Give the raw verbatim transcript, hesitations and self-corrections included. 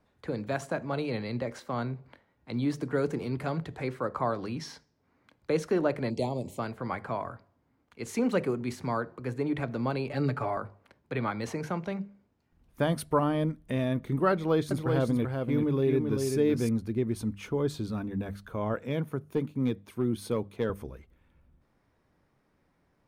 to invest that money in an index fund and use the growth in income to pay for a car lease. Basically like an endowment fund for my car. It seems like it would be smart because then you'd have the money and the car. But am I missing something? Thanks, Brian, and congratulations, congratulations for having for accumulated, accumulated the savings this. to give you some choices on your next car and for thinking it through so carefully.